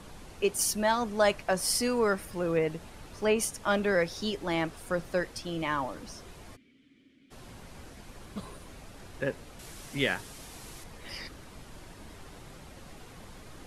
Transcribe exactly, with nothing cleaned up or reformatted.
It smelled like a sewer fluid placed under a heat lamp for thirteen hours. That, yeah.